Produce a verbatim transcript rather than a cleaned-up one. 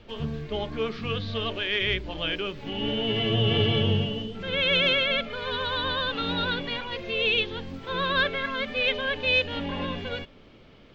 Tant que je serai près de vous. C'est comme un vertige, un vertige qui me prend tout.